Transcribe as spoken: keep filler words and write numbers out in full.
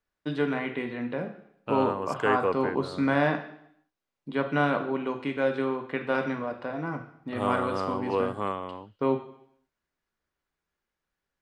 जो night agent है, हाँ, वो उसका ही हाँ, तो कॉपी है, हाँ। उसमें जो अपना वो लोकी का जो किरदार निभाता है ना, ये हाँ, मार्वल्स हाँ, मूवीज़ वो में, हाँ। तो